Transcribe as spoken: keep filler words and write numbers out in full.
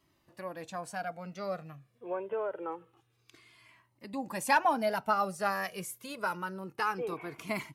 Ciao Sara, buongiorno. Buongiorno. Dunque, siamo nella pausa estiva, ma non tanto, sì, perché